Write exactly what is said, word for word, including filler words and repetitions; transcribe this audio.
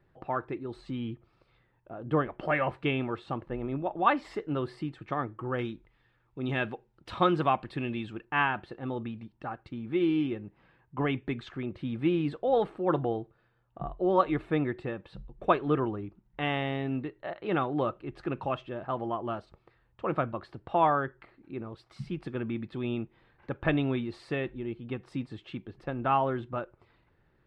park that you'll see uh, during a playoff game or something. I mean, wh- why sit in those seats, which aren't great, when you have tons of opportunities with apps and M L B dot T V and great big screen T Vs, all affordable, uh, all at your fingertips, quite literally. And, uh, you know, look, it's going to cost you a hell of a lot less. twenty-five bucks to park, you know, seats are going to be between, depending where you sit, you know, you can get seats as cheap as ten dollars, but